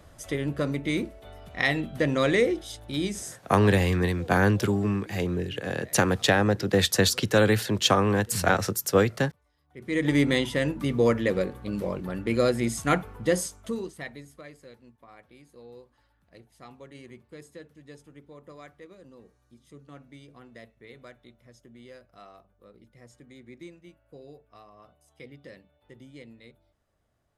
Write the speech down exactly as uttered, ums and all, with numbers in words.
Steering Committee. And the knowledge is... Andere haben wir im Bandraum haben wir, äh, zusammen gejammt und da ist zuerst das Gitarrenriff und Chang, also das zweite. Repeatedly we mentioned the board level involvement because it's not just to satisfy certain parties or if somebody requested to just to report or whatever, no, it should not be on that way, but it has to be a, uh, it has to be within the core uh, skeleton, the D N A.